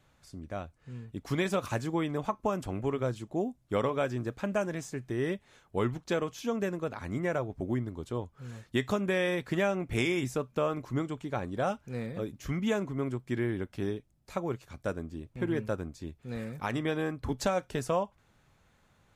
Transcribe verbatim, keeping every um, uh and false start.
습니다. 음. 이 군에서 가지고 있는 확보한 정보를 가지고 여러 가지 이제 판단을 했을 때에 월북자로 추정되는 것 아니냐라고 보고 있는 거죠. 음. 예컨대 그냥 배에 있었던 구명조끼가 아니라 네. 어, 준비한 구명조끼를 이렇게 타고 이렇게 갔다든지 표류했다든지 음. 네. 아니면은 도착해서